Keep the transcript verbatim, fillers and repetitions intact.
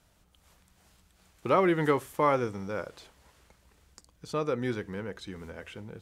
But I would even go farther than that. It's not that music mimics human action. It,